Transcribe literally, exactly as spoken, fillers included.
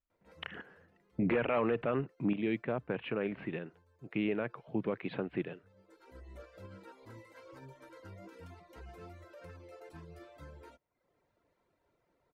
Gerra honetan milioika pertsona hil ziren, gehienak juduak izan ziren.